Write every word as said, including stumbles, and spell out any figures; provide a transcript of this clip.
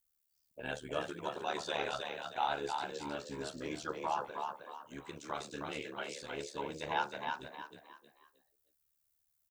And as we go through the book of Isaiah, God is teaching us through this major prophet, you can trust in me, and I say it's going to happen.